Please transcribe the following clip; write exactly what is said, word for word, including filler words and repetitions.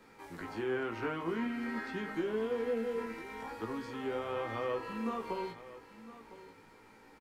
Где же вы теперь, друзья, на пол?